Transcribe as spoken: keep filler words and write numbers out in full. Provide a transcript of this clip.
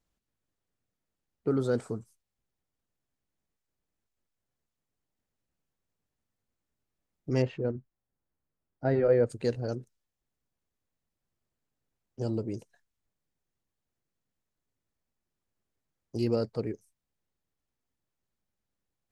قلت له زي الفل. ماشي يلا. ايوه ايوه فاكرها، يلا. يلا بينا. دي بقى الطريقة.